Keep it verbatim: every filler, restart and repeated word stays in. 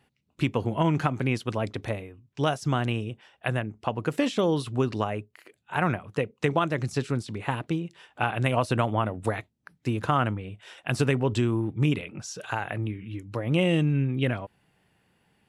people who own companies would like to pay less money, and then public officials would like, I don't know, they they want their constituents to be happy, uh, and they also don't want to wreck the economy. And so they will do meetings, uh, and you you bring in, you know,